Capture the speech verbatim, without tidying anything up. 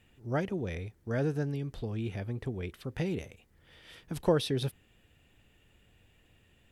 right away rather than the employee having to wait for payday. Of course, there's a